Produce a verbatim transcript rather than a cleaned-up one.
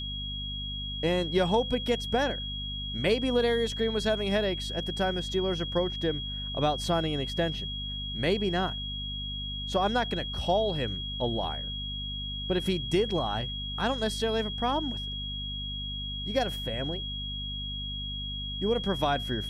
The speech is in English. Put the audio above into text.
And you hope it gets better. Maybe Ladarius Green was having headaches at the time the Steelers approached him about signing an extension. Maybe not. So I'm not going to call him a liar. But if he did lie, I don't necessarily have a problem with it. You got a family. You want to provide for your